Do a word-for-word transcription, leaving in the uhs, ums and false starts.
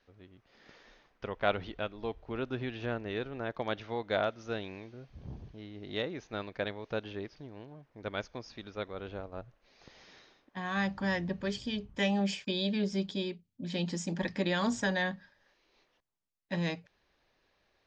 E trocaram o Ri- a loucura do Rio de Janeiro, né, como advogados ainda. E, e é isso, né? Não querem voltar de jeito nenhum, ainda mais com os filhos agora já lá. Ah, co- é, depois que tem os filhos e que, gente, assim, para criança, né? É,